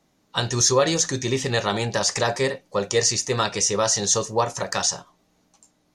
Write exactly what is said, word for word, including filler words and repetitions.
Ante usuarios que utilicen herramientas cracker, cualquier sistema que se base en software fracasa.